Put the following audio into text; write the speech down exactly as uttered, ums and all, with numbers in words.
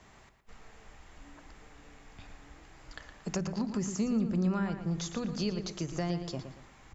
этот глупый свин не понимает мечту девочки зайки